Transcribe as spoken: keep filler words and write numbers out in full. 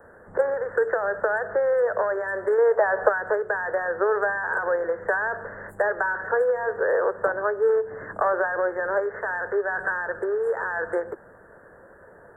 طی بیست و چهار ساعت آینده در ساعت‌های بعد از ظهر و اوایل شب در بخش‌هایی از استان‌های آذربایجان‌های شرقی و غربی، اردبیل